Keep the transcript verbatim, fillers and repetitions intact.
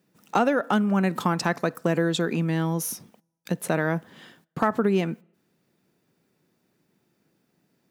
other unwanted contact like letters or emails, et cetera. Property and